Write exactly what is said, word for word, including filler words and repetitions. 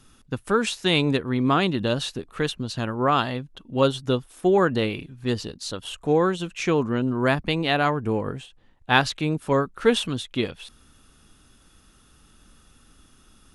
The first thing that reminded us that Christmas had arrived was the four-day visits of scores of children rapping at our doors, asking for Christmas gifts.